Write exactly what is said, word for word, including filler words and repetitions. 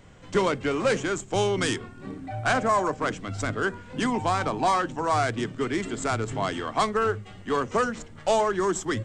to a delicious full meal. At our refreshment center, you'll find a large variety of goodies to satisfy your hunger, your thirst, or your sweet.